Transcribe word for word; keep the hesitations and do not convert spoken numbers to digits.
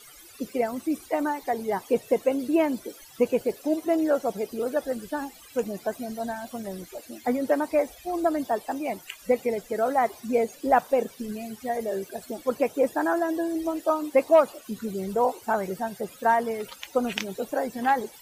y crea un sistema de calidad que esté pendiente de que se cumplen los objetivos de aprendizaje, pues no está haciendo nada con la educación. Hay un tema que es fundamental también, del que les quiero hablar, y es la pertinencia de la educación, porque aquí están hablando de un montón de cosas, incluyendo saberes ancestrales, conocimientos tradicionales,